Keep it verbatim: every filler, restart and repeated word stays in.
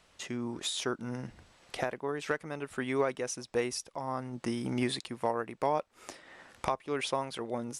to certain categories. Recommended for you, I guess, is based on the music you've already bought. Popular songs are ones